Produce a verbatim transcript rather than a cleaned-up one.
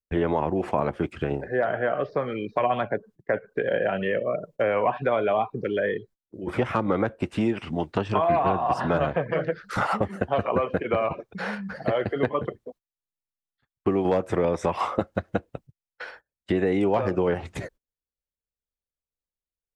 هي معروفة على فكرة يعني. هي هي اصلا الفراعنه كانت كانت يعني آه، واحده ولا واحد ولا ايه؟ وفي حمامات كتير منتشرة في البلد اه باسمها. خلاص كده. آه، كليوباترا. كليوباترا صح. كده ايه، واحد واحد.